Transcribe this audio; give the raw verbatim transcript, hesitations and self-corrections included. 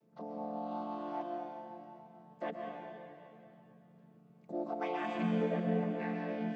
กูก็ไม่ได้